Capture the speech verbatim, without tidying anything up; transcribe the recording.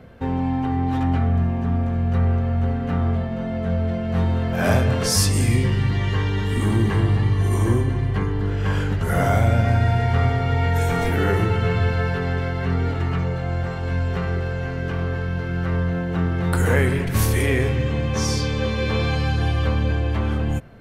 As you ride through, great fears